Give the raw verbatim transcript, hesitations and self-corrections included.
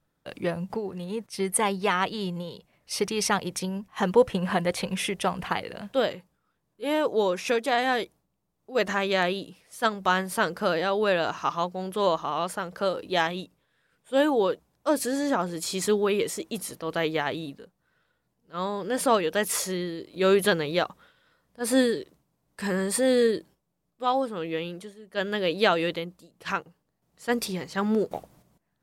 缘故，你一直在压抑你实际上已经很不平衡的情绪状态了。对，因为我休假要为他压抑，上班上课要为了好好工作好好上课压抑，所以我二十四小时其实我也是一直都在压抑的。然后那时候有在吃忧郁症的药，但是可能是不知道为什么原因，就是跟那个药有点抵抗，身体很像木偶。